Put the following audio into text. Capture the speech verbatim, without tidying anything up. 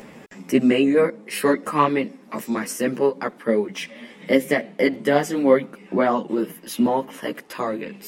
The major shortcoming of my simple approach is that it doesn't work well with small click targets.